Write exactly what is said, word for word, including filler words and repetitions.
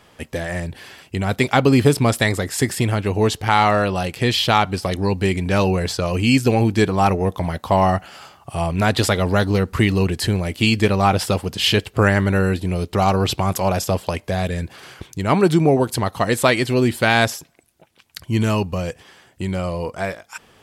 like that. And, you know, I think, I believe his Mustang's like sixteen hundred horsepower. Like his shop is like real big in Delaware. So he's the one who did a lot of work on my car. Um, not just like a regular preloaded tune. Like he did a lot of stuff with the shift parameters, you know, the throttle response, all that stuff like that. And, you know, I'm going to do more work to my car. It's like, it's really fast, you know, but, you know, I,